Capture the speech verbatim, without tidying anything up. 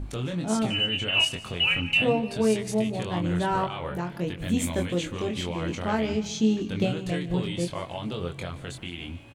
The limits can vary drastically from ten to sixty kilometers per hour, depending on which road you are driving. The military police are on the lookout for speeding.